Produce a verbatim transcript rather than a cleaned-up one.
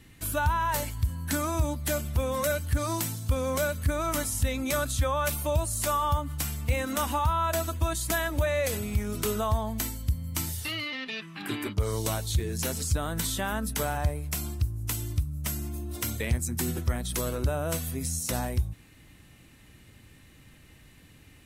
Fly, kookaburra, kookaburra, kookaburra, sing your joyful song in the heart of the bushland where you belong. Kookaburra watches as the sun shines bright, dancing through the branch, what a lovely sight.